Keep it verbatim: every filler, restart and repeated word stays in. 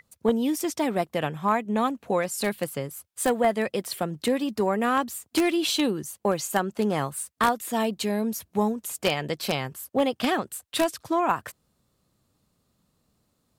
when use is directed on hard, non-porous surfaces. So whether it's from dirty doorknobs, dirty shoes, or something else, outside germs won't stand a chance. When it counts, trust Clorox.